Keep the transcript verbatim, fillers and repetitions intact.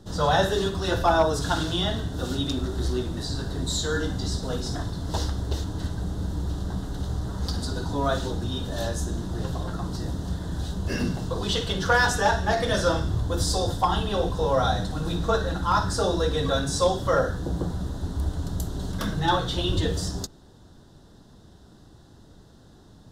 So as the nucleophile is coming in, the leaving group is leaving. This is a concerted displacement. And so the chloride will leave as the nucleophile comes in. But we should contrast that mechanism with sulfonyl chlorides. When we put an oxo ligand on sulfur, now it changes.